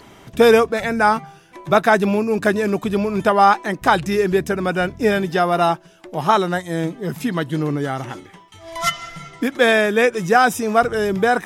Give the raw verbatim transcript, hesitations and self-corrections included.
toyrewɓe enda bakaji muɗum kañum e nokkuji muɗum tawa en kalti e mbiyeteɗo madan Irene Diawara o haalanan en fi majjuno no yara hande ɓiɓɓe leyɗe jaasi warɓe mberka